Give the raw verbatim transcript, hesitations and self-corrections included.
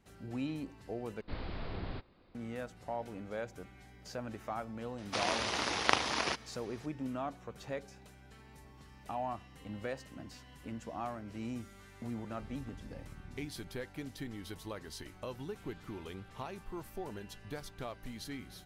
We, over the years, probably invested seventy-five million dollars. So if we do not protect our investments into R and D, we would not be here today. Asetek continues its legacy of liquid cooling, high-performance desktop P Cs.